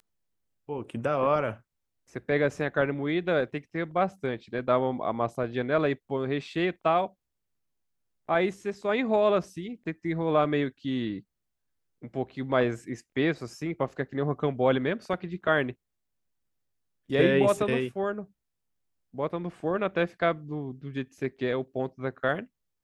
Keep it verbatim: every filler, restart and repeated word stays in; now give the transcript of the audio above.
Pô, que da Você, hora. você pega assim a carne moída, tem que ter bastante, né? Dá uma amassadinha nela e põe o recheio e tal. Aí você só enrola assim, tenta enrolar meio que um pouquinho mais espesso assim, pra ficar que nem um rocambole mesmo, só que de carne. E aí Sei, bota no sei. forno. Bota no forno até ficar do, do jeito que você quer o ponto da carne.